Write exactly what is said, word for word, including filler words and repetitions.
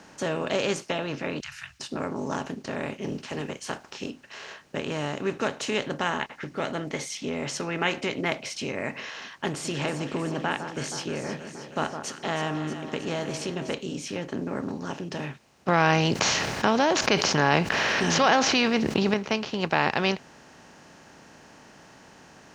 So it is very, very different to normal lavender in kind of its upkeep. But yeah, we've got two at the back. We've got them this year, so we might do it next year and see how they go in the back this year. But um, but yeah, they seem a bit easier than normal lavender. Right. Oh, that's good to know. Yeah. So what else have you been, you've been thinking about? I mean,